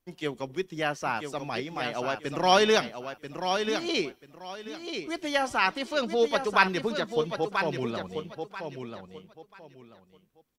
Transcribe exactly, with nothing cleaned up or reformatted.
เกี่ยวกับวิทยาศาสตร์สมัยใหม่เอาไว้เป็นร้อยเรื่องเอาไว้เป็นร้อยเรื่องนี่วิทยาศาสตร์ที่เฟื่องฟูปัจจุบันเนี่ยเพิ่งจะค้นพบข้อมูลเหล่านี้